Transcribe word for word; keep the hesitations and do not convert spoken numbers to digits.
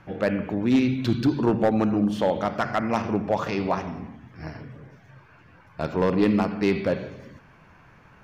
Pen kuwi duduk rupa menungso, katakanlah rupa hewan. Nah, kalau riyen nate bad